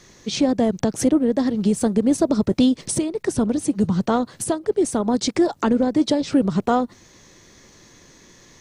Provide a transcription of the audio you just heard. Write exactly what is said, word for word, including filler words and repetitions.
විෂයාදායම් තක්සේරු නිලධාරීන්ගේ සංගමේ සභාපති සේනක සමරසිංහ මහතා, සංගමේ සමාජික අනුරාධ ජයශ්‍රී මහතා,